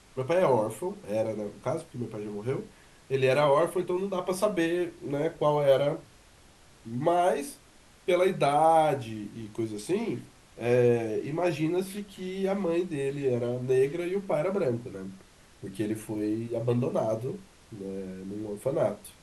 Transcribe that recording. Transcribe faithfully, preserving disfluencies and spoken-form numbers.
Meu pai é órfão, era, né, no caso, porque meu pai já morreu. Ele era órfão, então não dá pra saber, né, qual era. Mas, pela idade e coisa assim, é, imagina-se que a mãe dele era negra e o pai era branco, né? Porque ele foi abandonado, né, num orfanato.